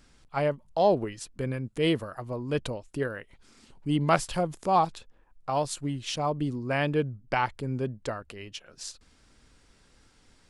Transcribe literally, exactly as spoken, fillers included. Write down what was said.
I have always been in favor of a little theory. We must have thought, else we shall be landed back in the Dark Ages.